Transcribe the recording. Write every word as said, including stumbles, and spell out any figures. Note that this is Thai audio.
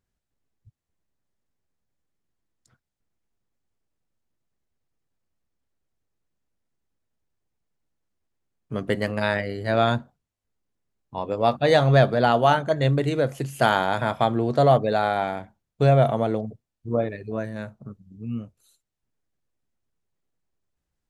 มันเป็นยังไงใช่ปะอ๋อแบบว่าก็ยังแบบเวลาว่างก็เน้นไปที่แบบศึกษาหาความรู้ตลอดเวลาเพื่อแบบเอามาลงด้วยอะไรด้วยนะอืม